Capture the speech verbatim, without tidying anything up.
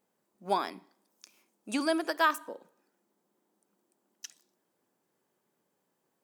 One, you limit the gospel.